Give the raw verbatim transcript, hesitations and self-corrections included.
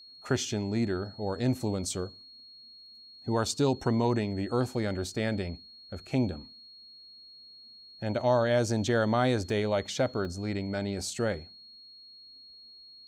Christian leader or influencer who are still promoting the earthly understanding of kingdom and are, as in Jeremiah's day, like shepherds leading many astray.